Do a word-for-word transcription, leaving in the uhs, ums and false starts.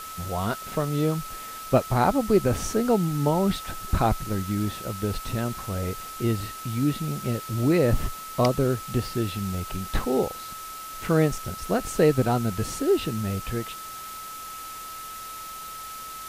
want from you. But probably the single most popular use of this template is using it with other decision-making tools. For instance, let's say that on the decision matrix,